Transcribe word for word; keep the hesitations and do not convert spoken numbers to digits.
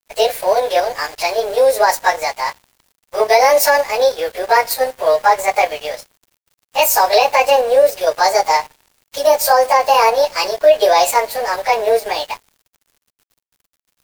खातीर फोन घेवन आमच्यांनी न्यूज वाचपाक जाता, गुगलानसून आनी युट्यूबांतसून पळोवपाक जाता व्हिडियोज। हे सगळे ताजे न्यूज घेवपा जाता, कितें चलता तें आनी आनीकूय डिवायसांतसून आमकां न्यूज मेळटा।